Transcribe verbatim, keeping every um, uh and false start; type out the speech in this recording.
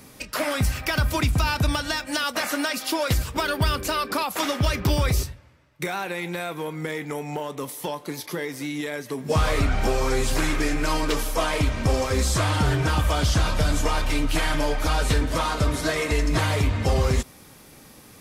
Coins, got a forty-five in my lap now, that's a nice choice. Ride around town, car full of white boys. God ain't never made no motherfuckers crazy as the white boys. We been known to fight, boys. Sign off our shotguns, rocking camo, causing problems late at night, boys.